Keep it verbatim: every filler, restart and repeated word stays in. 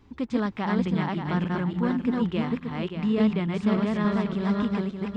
Kecelakaan dengan ipar perempuan ketiga, baik dia dan saudara laki-laki